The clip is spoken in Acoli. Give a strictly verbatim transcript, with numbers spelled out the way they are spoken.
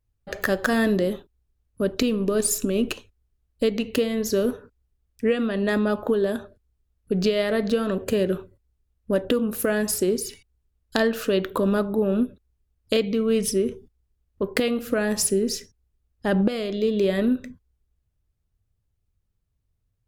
Kakande, Otim Bosmik, Eddy Kenzo, Rema Namakula, Ojera John Okello, Watum Francis, Alfred Komagum, Eddie Wizzy, Okeng Francis, Abe Lilian,